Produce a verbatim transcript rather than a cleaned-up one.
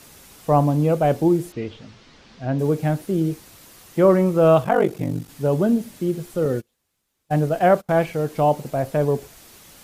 from a nearby buoy station. And we can see during the hurricane, the wind speed surged and the air pressure dropped by several